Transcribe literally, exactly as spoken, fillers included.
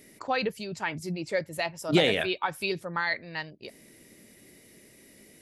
quite a few times, didn't he, throughout this episode? Yeah, like, yeah. I, feel, I feel for Martin, and yeah.